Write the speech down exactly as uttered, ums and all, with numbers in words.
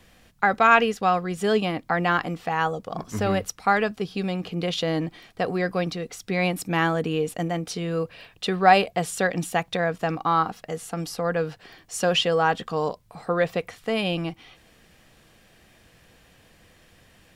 Our bodies, while resilient, are not infallible. Mm-hmm. So it's part of the human condition that we are going to experience maladies, and then to to write a certain sector of them off as some sort of sociological horrific thing